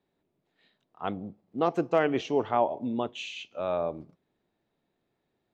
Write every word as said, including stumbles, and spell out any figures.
I'm not entirely sure how much um,